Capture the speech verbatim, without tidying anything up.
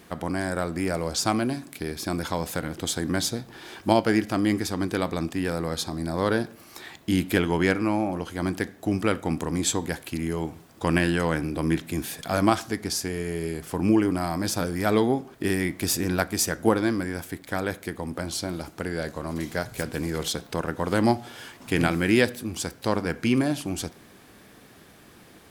A poner al día los exámenes que se han dejado de hacer en estos seis meses. Vamos a pedir también que se aumente la plantilla de los examinadores y que el Gobierno, lógicamente, cumpla el compromiso que adquirió con ellos en dos mil quince. Además de que se formule una mesa de diálogo eh, que se, en la que se acuerden medidas fiscales que compensen las pérdidas económicas que ha tenido el sector. Recordemos que en Almería es un sector de pymes, un sector